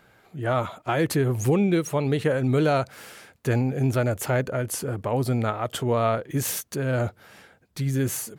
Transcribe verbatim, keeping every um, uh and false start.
ja, alte Wunde von Michael Müller, denn in seiner Zeit als äh, Bausenator ist äh, dieses